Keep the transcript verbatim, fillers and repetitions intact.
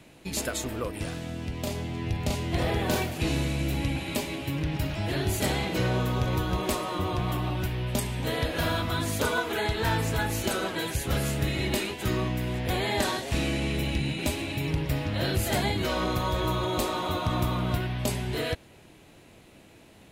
Vista su gloria. El Señor derrama sobre las naciones su espíritu. He aquí, el Señor.